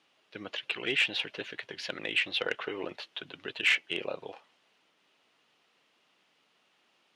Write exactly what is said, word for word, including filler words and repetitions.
The matriculation certificate examinations are equivalent to the British A-level.